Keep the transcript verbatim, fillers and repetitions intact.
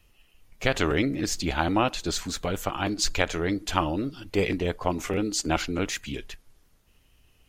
Kettering ist die Heimat des Fußballvereins Kettering Town, der in der Conference National spielt.